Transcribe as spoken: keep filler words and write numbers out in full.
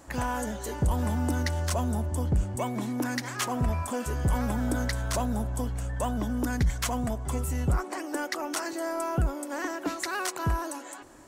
Kaya, bongongan, bongokol, bongongan, bongokol, bongongan, bongokol, bongongan, bongokol.